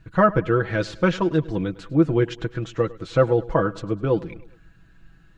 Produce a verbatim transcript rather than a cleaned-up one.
The carpenter has special implements with which to construct the several parts of a building.